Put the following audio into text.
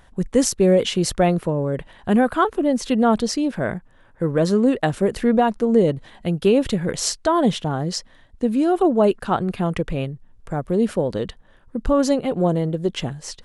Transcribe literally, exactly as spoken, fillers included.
With this spirit she sprang forward, and her confidence did not deceive her. Her resolute effort threw back the lid, and gave to her astonished eyes the view of a white cotton counterpane, properly folded, reposing at one end of the chest.